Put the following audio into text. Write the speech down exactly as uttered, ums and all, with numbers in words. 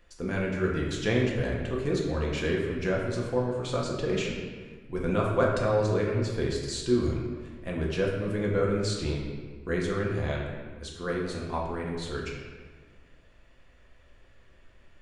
The manager at the Exchange Bank took his morning shave from Jeff as a form of resuscitation, with enough wet towels laid on his face to stew him, and with Jeff moving about in the steam, razor in hand, as grey as an operating surgeon.